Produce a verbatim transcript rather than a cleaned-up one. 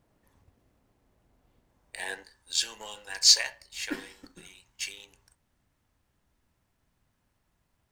And zoom on that set showing the gene